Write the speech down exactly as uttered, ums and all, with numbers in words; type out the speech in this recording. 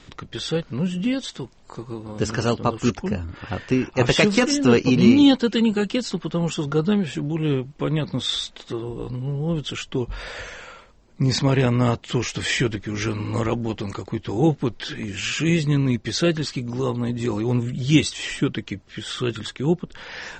Писать, ну, с детства. Как, ты сказал попытка. А ты... а это кокетство время... или... Нет, это не кокетство, потому что с годами все более понятно становится, что несмотря на то, что все-таки уже наработан какой-то опыт и жизненный, и писательский, главное дело, и он есть все-таки писательский опыт,